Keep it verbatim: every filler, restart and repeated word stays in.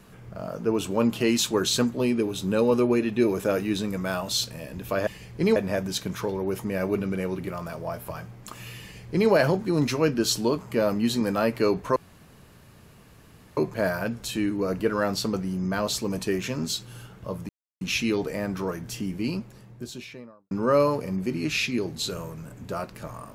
Uh, there was one case where simply there was no other way to do it without using a mouse, and if I hadn't had this controller with me, I wouldn't have been able to get on that Wi-Fi. Anyway, I hope you enjoyed this look um, using the Nyko Pro Pad to uh, get around some of the mouse limitations of the Shield Android T V. This is Shane R. Monroe, NVIDIA Shield Zone dot com.